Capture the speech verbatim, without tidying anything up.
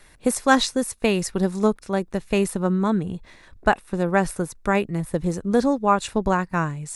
His fleshless face would have looked like the face of a mummy, but for the restless brightness of his little watchful black eyes.